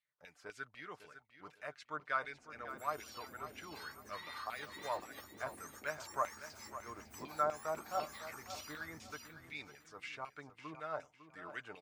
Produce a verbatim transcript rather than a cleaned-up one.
and says it beautifully, with expert guidance and a wide assortment of jewelry of the highest quality at the best price. Go to Blue Nile dot com and experience the convenience of shopping Blue Nile, the original